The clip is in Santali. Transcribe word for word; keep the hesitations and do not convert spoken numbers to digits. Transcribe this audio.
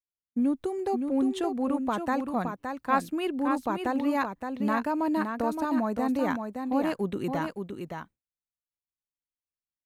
ᱧᱩᱛᱩᱢ ᱫᱚ ᱯᱩᱧᱪᱚ ᱵᱩᱨᱩ ᱯᱟᱛᱟᱞ ᱠᱷᱚᱱ ᱠᱟᱥᱢᱤᱨ ᱵᱩᱨᱩ ᱯᱟᱛᱟᱞ ᱨᱮᱭᱟᱜ ᱱᱟᱜᱟᱢ ᱟᱱᱟᱜ ᱛᱚᱥᱟ ᱢᱚᱭᱫᱟᱱ ᱨᱮᱭᱟᱜ ᱦᱚᱨᱮ ᱩᱫᱩᱜ ᱮᱫᱟ ᱾